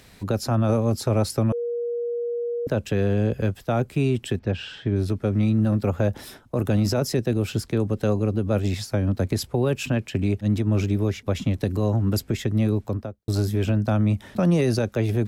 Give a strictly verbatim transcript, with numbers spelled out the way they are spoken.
Bogacano coraz to czy ptaki, czy też zupełnie inną trochę organizację tego wszystkiego, bo te ogrody bardziej się stają takie społeczne, czyli będzie możliwość właśnie tego bezpośredniego kontaktu ze zwierzętami. To nie jest jakaś